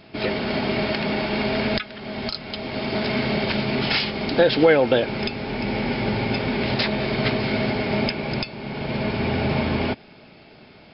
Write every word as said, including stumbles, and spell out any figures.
Let's weld that.